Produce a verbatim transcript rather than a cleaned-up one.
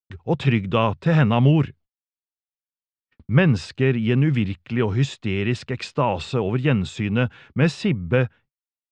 og Trygda til henne mor. Mennesker i en uvirkelig og hysterisk ekstase over gjensynet med Sibbe